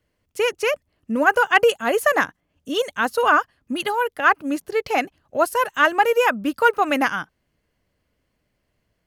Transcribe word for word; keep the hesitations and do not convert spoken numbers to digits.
ᱪᱮᱫ ᱪᱮᱫ? ᱱᱚᱶᱟ ᱫᱚ ᱟᱹᱰᱤ ᱟᱹᱲᱤᱥᱟᱱᱟᱜ ᱾ ᱤᱧ ᱟᱥᱚᱜᱼᱟ ᱢᱤᱫᱦᱚᱲ ᱠᱟᱴ ᱢᱤᱥᱛᱨᱤ ᱴᱷᱮᱱ ᱚᱥᱟᱨ ᱟᱞᱢᱟᱨᱤ ᱨᱮᱭᱟᱜ ᱵᱤᱠᱚᱞᱯᱚ ᱢᱮᱱᱟᱜᱼᱟ ᱾